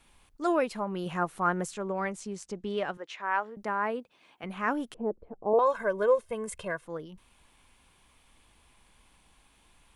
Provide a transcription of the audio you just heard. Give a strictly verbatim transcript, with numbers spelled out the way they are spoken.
Lori told me how fond Mister Lawrence used to be of the child who died and how he kept all her little things carefully.